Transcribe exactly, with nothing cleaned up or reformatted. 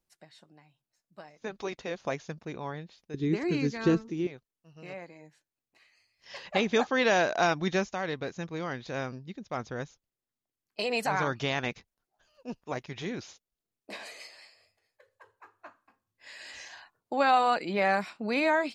special names. But Simply Tiff, like Simply Orange, the juice, there you it's go. Just you. Mm-hmm. Yeah, it is. Hey, feel free to, um, we just started, but Simply Orange, um, you can sponsor us. Anytime. It's organic, like your juice. Well, yeah, we are